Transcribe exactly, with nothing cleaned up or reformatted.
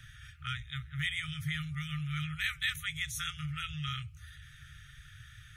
uh, a video of him growing well. Definitely get something a little uh,